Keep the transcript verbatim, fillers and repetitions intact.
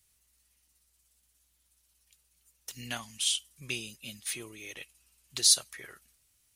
The gnomes, being infuriated, disappeared.